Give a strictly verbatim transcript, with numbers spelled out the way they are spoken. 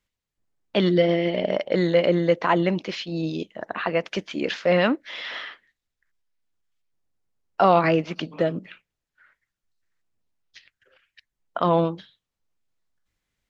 اللي, اللي, اللي اتعلمت فيه حاجات كتير، فاهم؟ اه، عادي جدا. اه.